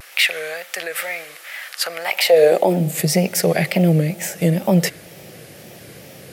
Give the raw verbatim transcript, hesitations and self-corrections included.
lecturer delivering some lecture on physics or economics, you know, on